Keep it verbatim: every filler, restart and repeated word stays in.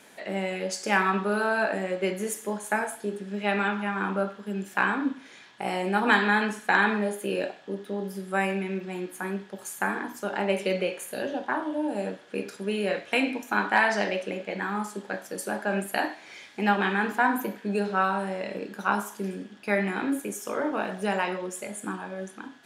Euh, j'étais en bas euh, de dix pour cent, ce qui est vraiment, vraiment bas pour une femme. Euh, normalement, une femme, là, c'est autour du vingt, même vingt-cinq pour cent sur, avec le DEXA, je parle. Là. Euh, vous pouvez trouver euh, plein de pourcentages avec l'impédance ou quoi que ce soit comme ça. Mais normalement, une femme, c'est plus gras, euh, grasse qu'une, qu'un homme, c'est sûr, euh, dû à la grossesse, malheureusement.